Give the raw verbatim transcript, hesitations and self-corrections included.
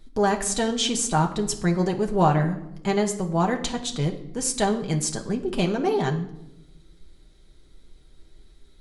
Black stone she stopped and sprinkled it with water, and as the water touched it, the stone instantly became a man.